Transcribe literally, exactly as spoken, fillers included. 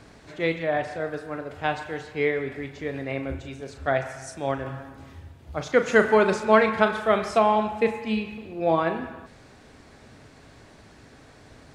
J J, I serve as one of the pastors here. We greet you in the name of Jesus Christ this morning. Our scripture for this morning comes from Psalm fifty-one.